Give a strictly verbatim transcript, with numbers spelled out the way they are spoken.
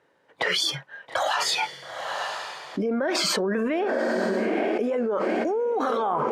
deuxième, troisième. Les mains se sont levées et il y a eu un hurrah.